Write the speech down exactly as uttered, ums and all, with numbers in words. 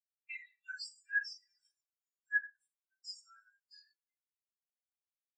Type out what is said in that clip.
it was the best that was silent.